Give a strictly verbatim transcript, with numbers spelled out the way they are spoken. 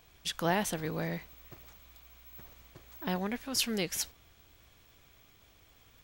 There's glass everywhere. I wonder if it was from the explosion.